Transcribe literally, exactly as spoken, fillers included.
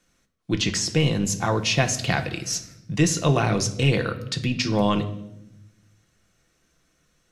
which expands our chest cavities. This allows air to be drawn